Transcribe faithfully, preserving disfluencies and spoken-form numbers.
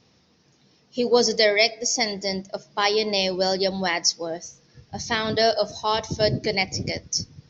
He was a direct descendant of pioneer William Wadsworth, a founder of Hartford, Connecticut.